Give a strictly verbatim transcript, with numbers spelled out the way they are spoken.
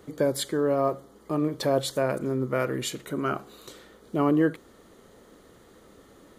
Take that screw out, unattach that, and then the battery should come out. Now on your